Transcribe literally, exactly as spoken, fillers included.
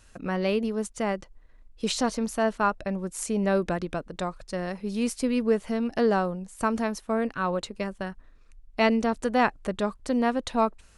My lady was dead. He shut himself up and would see nobody but the doctor, who used to be with him alone, sometimes for an hour together. And after that the doctor never talked